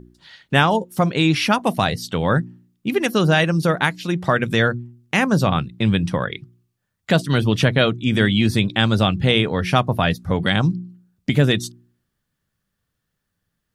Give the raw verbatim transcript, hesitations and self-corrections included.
Now, from a Shopify store, even if those items are actually part of their Amazon inventory. Customers will check out either using Amazon Pay or Shopify's program because it's